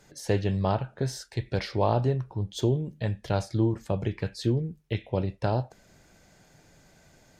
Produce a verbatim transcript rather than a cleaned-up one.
seigien marcas che perschuadien cunzun entras lur fabricaziun e qualitad.